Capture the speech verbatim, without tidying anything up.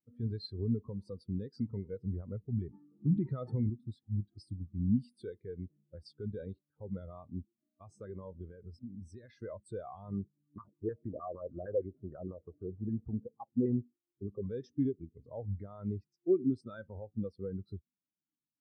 vierundsechzigste Runde kommst du dann zum nächsten Kongress und wir haben ein Problem. Duplikator Luxusgut ist so gut wie nicht zu erkennen. Das könnt ihr eigentlich kaum erraten, was da genau gewählt ist. Sehr schwer auch zu erahnen. Macht sehr viel Arbeit. Leider geht es nicht anders, dass wir uns wieder die Punkte abnehmen. Wir bekommen Weltspiele, bringt uns auch gar nichts und müssen einfach hoffen, dass wir bei den Luxus